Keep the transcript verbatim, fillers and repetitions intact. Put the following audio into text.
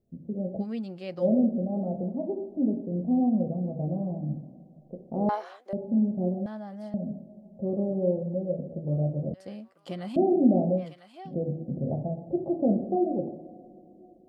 지금 고민인 게 너는 그나마 좀 하고 싶은 게 지금 상황이 이런 거잖아. 아, 열심히 가는 나는 결혼을 그 뭐라 그러지? 걔는 해, 헤어진다는 걔는 헤어. 이제 이제 약간 스토커처럼 시달리고